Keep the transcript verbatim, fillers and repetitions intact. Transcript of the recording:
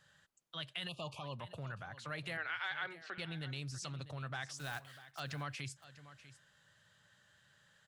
like N F L caliber like cornerbacks, right there. And I, I'm forgetting the names of some of the cornerbacks that uh, Ja'Marr Chase. Uh, Ja'Marr Chase